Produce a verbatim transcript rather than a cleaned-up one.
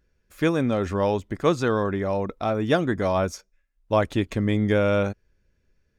fill in those roles because they're already old are the younger guys like your Kuminga,